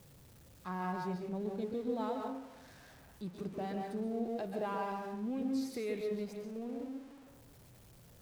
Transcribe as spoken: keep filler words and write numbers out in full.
há gente maluca em todo lado e, portanto, haverá muitos seres neste mundo